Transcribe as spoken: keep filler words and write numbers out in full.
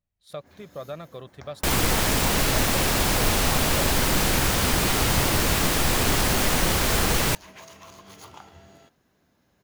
ଶକ୍ତି ପ୍ରଦାନ କରୁଥିବା